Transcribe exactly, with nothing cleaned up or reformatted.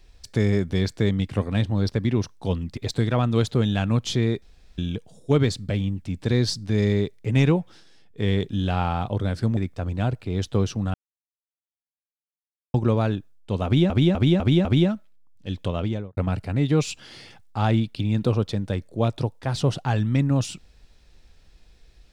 este, de este microorganismo, de este virus. Con, estoy grabando esto en la noche, el jueves veintitrés de enero. Eh, la Organización Mundial de dictaminar que esto es una global todavía, había, había, había, había, el todavía lo remarcan ellos. Hay quinientos ochenta y cuatro casos al menos